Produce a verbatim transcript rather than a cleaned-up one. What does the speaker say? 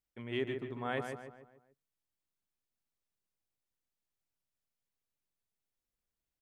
primeiro e tudo mais.